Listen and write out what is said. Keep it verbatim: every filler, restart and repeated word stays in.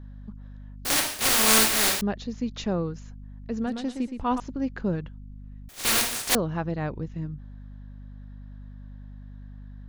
as much as he chose, as much as he possibly could, still have it out with him.